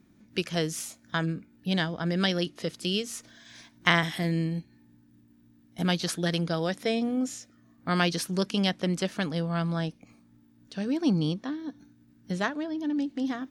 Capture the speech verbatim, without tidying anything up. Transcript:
because I'm, you know, I'm in my late fifties, and am I just letting go of things, or am I just looking at them differently where I'm like, do I really need that? Is that really going to make me happy?